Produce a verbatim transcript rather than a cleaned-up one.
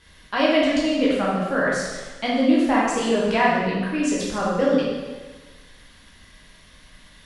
I have entertained it from the first, and the new facts that you have gathered increase its probability.